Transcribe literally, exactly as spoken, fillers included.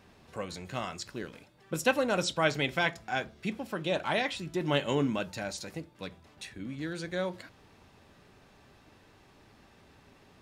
pros and cons, clearly. But it's definitely not a surprise to me. In fact, uh, people forget, I actually did my own mud test, I think, like, two years ago.